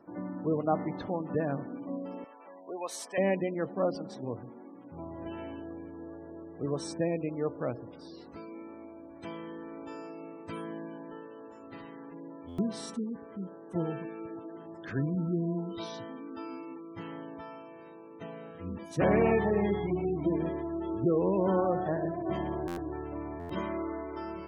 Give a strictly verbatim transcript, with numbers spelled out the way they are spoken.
We will not be torn down. We will stand in your presence, Lord. We will stand in your presence. We stood before creation, eternity with your hand.